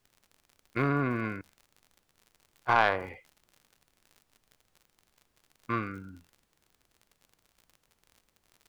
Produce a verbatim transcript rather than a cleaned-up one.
อืมใช่อืม